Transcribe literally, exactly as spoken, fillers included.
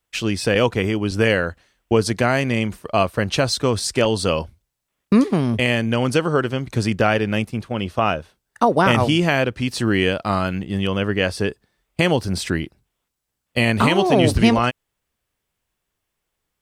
actually say, okay, it was there, was a guy named uh, Francesco Scelzo. Mm. And no one's ever heard of him because he died in nineteen twenty-five. Oh, wow. And he had a pizzeria on, and you'll never guess it, Hamilton Street. And Hamilton oh, used to be Ham- lying.